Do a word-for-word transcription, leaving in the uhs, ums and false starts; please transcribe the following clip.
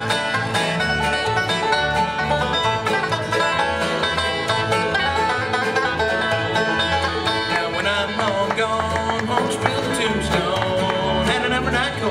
Now when I'm all gone, home's built a tombstone and a number nine.